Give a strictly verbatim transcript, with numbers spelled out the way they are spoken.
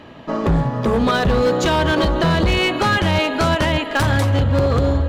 তোমারও চরণ তলে গড়াই গড়াই কাঁদবো।